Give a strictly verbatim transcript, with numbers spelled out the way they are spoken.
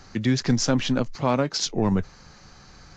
reduce consumption of products or materials